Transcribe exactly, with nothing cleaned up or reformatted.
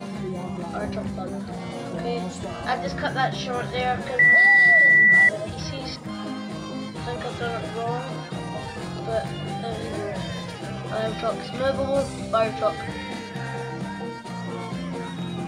Okay, I've just cut that short there because P Cs think I've done it wrong, but um, Fire Truck's movable, Fire Truck.